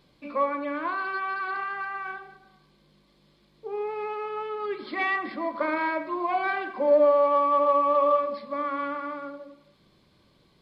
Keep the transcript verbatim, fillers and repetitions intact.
Коня усім шукав.